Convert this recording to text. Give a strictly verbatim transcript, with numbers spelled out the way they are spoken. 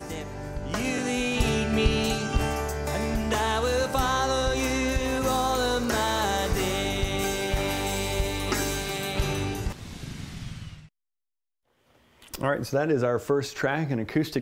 You lead me, and I will follow you all of my days. All right, so that is our first track, an acoustic